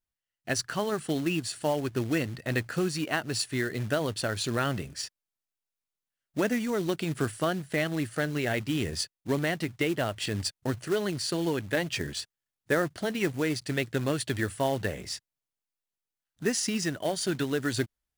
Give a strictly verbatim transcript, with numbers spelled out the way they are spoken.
as colorful leaves fall with the wind and a cozy atmosphere envelops our surroundings. Whether you are looking for fun family-friendly ideas, romantic date options, or thrilling solo adventures, there are plenty of ways to make the most of your fall days. This season also delivers a